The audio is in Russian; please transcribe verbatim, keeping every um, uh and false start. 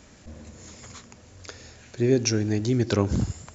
привет джой найди метро